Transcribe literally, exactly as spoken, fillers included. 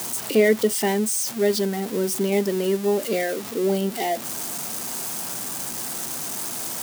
Air Defense Regiment was near the Naval Air Wing at